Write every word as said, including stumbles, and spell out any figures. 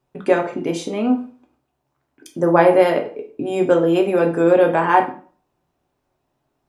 good girl conditioning, the way that you believe you are good or bad